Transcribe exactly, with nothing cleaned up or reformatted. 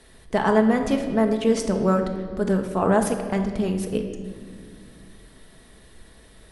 The Alimentive manages the world, but the thoracic entities it.